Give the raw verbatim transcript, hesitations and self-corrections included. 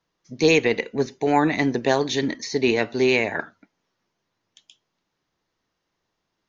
David was born in the Belgian city of Lier.